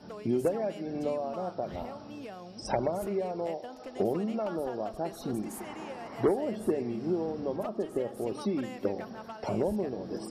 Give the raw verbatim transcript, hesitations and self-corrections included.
ユダヤ人のあなたがサマリアの女の私にどうして水を飲ませてほしいと頼むのです